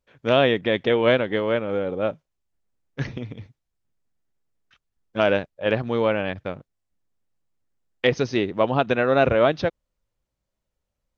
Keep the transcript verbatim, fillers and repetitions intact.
No, y qué, qué bueno, qué bueno, de verdad. No, eres, eres muy bueno en esto. Eso sí, vamos a tener una revancha.